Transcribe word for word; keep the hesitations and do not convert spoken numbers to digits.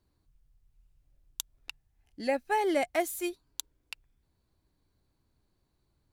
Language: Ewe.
Le ƒe le esi.